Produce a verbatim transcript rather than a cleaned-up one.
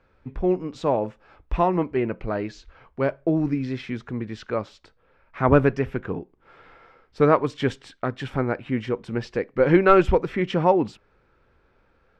importance of Parliament being a place where all these issues can be discussed, however difficult. So that was just, I just found that hugely optimistic. But who knows what the future holds?